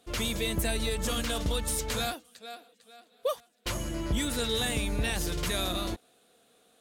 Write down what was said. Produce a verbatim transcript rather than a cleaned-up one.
Beef tell you join the Butcher's Club. Woo. Use a lame, that's a dub.